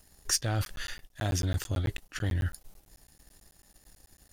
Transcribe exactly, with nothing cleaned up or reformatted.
staff as an athletic trainer.